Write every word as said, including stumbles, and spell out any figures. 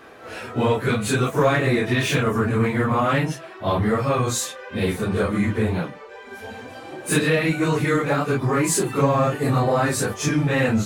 Welcome to the Friday edition of Renewing Your Mind. I'm your host, Nathan W. Bingham. Today, you'll hear about the grace of God in the lives of two men